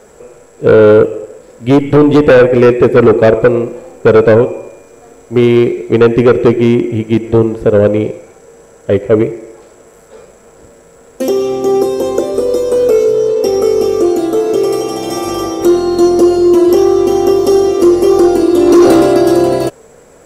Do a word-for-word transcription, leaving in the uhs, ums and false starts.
गीत धून जे तयार केले त्याचं लोकार्पण करत आहोत. मी विनंती करतो की ही गीत धून सर्वांनी ऐकावी.